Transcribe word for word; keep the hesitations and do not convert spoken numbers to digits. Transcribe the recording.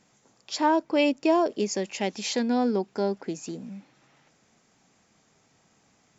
Char Kway Teow IS A Traditional Local Cuisine